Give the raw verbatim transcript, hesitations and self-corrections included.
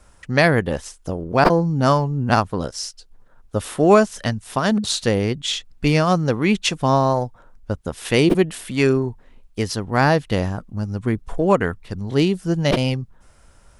Meredith, the well-known novelist. The fourth and final stage, beyond the reach of all but the favored few, is arrived at when the reporter can leave the name